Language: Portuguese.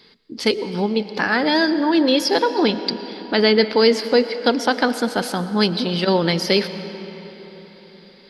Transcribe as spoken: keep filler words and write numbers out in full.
Sei, vomitar era no início era muito, mas aí depois foi ficando só aquela sensação ruim de enjoo, né? Isso aí